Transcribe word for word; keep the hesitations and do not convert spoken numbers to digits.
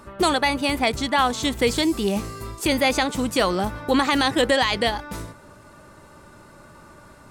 弄了半天才知道是随身碟。现在相处久了，我们还蛮合得来的。